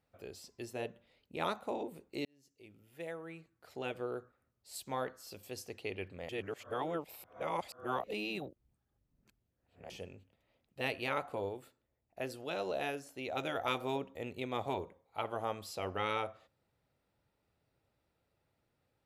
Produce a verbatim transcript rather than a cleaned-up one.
this is that Yaakov is a very clever, smart, sophisticated man. That Yaakov, as well as the other Avot and Imahot, Abraham, Sarah,